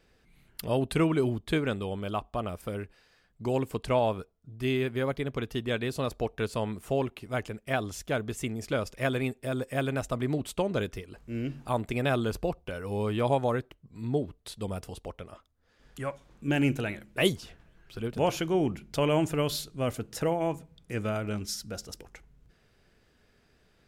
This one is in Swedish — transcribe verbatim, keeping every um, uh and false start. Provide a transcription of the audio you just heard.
Ja, otrolig otur ändå med lapparna, för golf och trav, det, vi har varit inne på det tidigare, det är sådana sporter som folk verkligen älskar besinningslöst eller, in, eller, eller nästan blir motståndare till. Mm. Antingen eller sporter, och jag har varit mot de här två sporterna. Ja, men inte längre. Nej, absolut inte. Varsågod, tala om för oss varför trav är världens bästa sport.